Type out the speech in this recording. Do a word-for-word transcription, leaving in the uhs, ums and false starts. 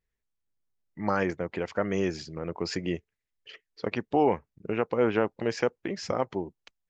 mais, né? Eu queria ficar meses, mas não consegui. Só que, pô, eu já, eu já comecei a pensar, pô.